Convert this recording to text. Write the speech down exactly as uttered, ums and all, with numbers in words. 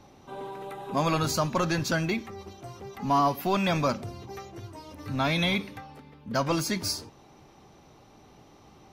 మమ్మల్ని సంప్రదించండి. మా phone number nine eight double six